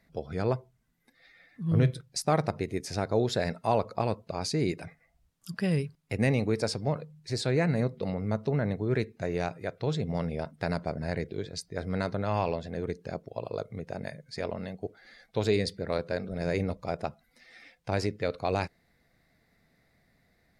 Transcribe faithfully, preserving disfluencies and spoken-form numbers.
pohjalla. No mm. nyt startupit itse asiassa aika usein al- aloittaa siitä. Okei. Okay. Että ne niinku itse asiassa, siis se on jännä juttu, mutta mä tunnen niinku yrittäjiä ja tosi monia tänä päivänä erityisesti. Ja jos mennään tuonne Aallon sinne yrittäjäpuolelle, mitä ne siellä on niinku tosi inspiroituneita, innokkaita, tai sitten jotka on lähtenyt